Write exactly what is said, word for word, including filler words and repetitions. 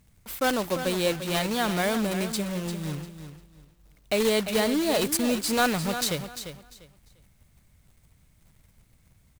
Frano go be ye aduane a marima ni gye ho yi. Eye aduane a etumi gyina ne ho kye.